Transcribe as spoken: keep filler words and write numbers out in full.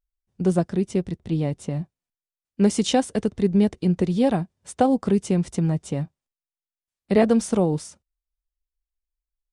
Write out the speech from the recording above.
до закрытия предприятия. Но сейчас этот предмет интерьера стал укрытием в темноте. Рядом с Роуз